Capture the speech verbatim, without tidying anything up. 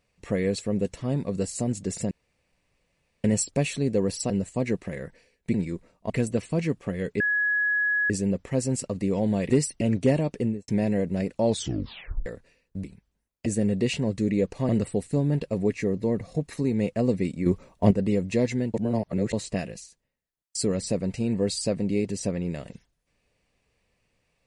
prayers from the time of the sun's descent, and especially the recite in the Fajr prayer, being you, because the Fajr prayer is, is in the presence of the Almighty. This and get up in this manner at night also is an additional duty upon the fulfillment of which your Lord hopefully may elevate you on the Day of Judgment on notional status. Surah seventeen, verse seventy-eight to seventy-nine.